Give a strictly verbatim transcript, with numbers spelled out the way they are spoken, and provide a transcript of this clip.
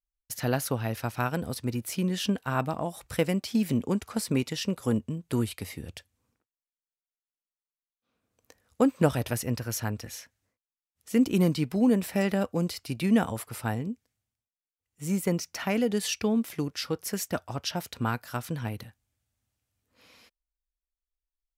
das Thalasso-Heilverfahren aus medizinischen, aber auch präventiven und kosmetischen Gründen durchgeführt. Und noch etwas Interessantes. Sind Ihnen die Buhnenfelder und die Düne aufgefallen? Sie sind Teile des Sturmflutschutzes der Ortschaft Markgrafenheide.